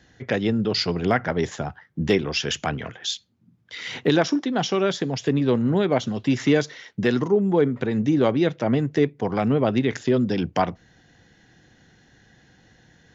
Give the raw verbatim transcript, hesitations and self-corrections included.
cayendo sobre la cabeza de los españoles. En las últimas horas hemos tenido nuevas noticias del rumbo emprendido abiertamente por la nueva dirección del partido